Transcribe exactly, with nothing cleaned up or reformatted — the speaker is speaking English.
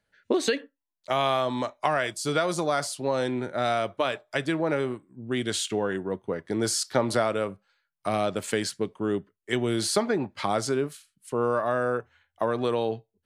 We'll see. Um, all right. So that was the last one. Uh, but I did want to read a story real quick. And this comes out of uh, the Facebook group. It was something positive for our, our little